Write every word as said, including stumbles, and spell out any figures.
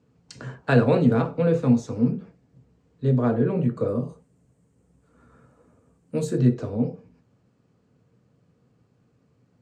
Alors, on y va, on le fait ensemble. Les bras le long du corps. On se détend.